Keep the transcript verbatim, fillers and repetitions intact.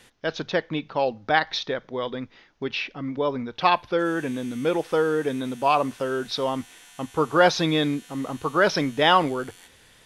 That's a technique called backstep welding, which I'm welding the top third and then the middle third and then the bottom third. So I'm I'm progressing in I'm, I'm progressing downward